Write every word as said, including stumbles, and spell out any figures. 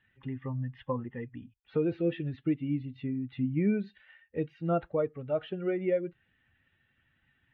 from its public I P. So this solution is pretty easy to, to use. It's not quite production ready, I would